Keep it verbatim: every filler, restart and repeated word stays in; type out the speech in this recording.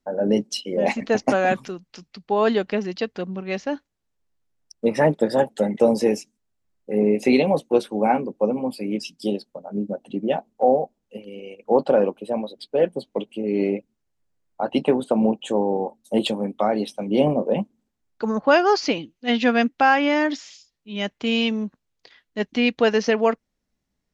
a la leche ya. Necesitas pagar tu, tu, tu pollo que has hecho, tu hamburguesa. Exacto, exacto. Entonces, eh, seguiremos pues jugando. Podemos seguir si quieres con la misma trivia o eh, otra de lo que seamos expertos, porque a ti te gusta mucho Age of Empires también, ¿no ve? Como juego, sí. Age of Empires y a ti, de ti puede ser World